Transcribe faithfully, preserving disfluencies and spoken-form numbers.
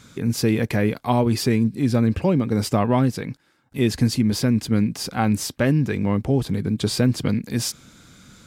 and see, okay, are we seeing, is unemployment going to start rising? Is consumer sentiment and spending, more importantly than just sentiment, is